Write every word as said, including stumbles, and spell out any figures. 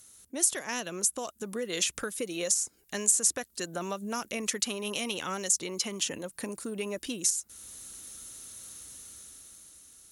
Mister Adams thought the British perfidious, and suspected them of not entertaining any honest intention of concluding a peace.